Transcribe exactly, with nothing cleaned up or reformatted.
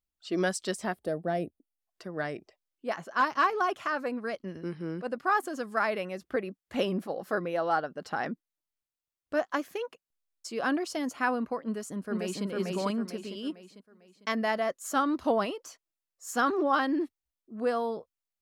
She must just have to write to write. Yes, I, I like having written, mm-hmm. but the process of writing is pretty painful for me a lot of the time. But I think she understands how important this information, this information is going information, to be, information, information. And that at some point, someone will